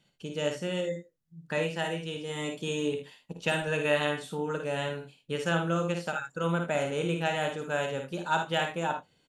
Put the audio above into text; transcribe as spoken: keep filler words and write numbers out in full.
कि जैसे कई सारी चीज़ें हैं कि चंद्र ग्रहण, सूर्य ग्रहण ये सब हम लोगों के शास्त्रों में पहले ही लिखा जा चुका है, जबकि अब जाके आप